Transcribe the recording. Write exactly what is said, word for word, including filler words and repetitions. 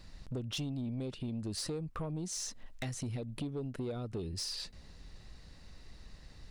The genie made him the same promise as he had given the others.